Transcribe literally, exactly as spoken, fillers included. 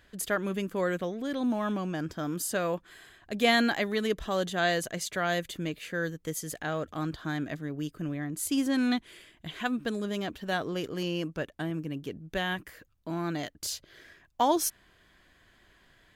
start moving forward with a little more momentum. So again, I really apologize. I strive to make sure that this is out on time every week when we are in season. I haven't been living up to that lately, but I'm going to get back on it. Also,